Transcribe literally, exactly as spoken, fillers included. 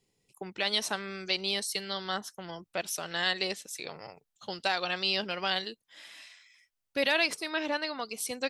cumpleaños han venido siendo más como personales, así como juntada con amigos, normal. Pero ahora que estoy más grande, como que siento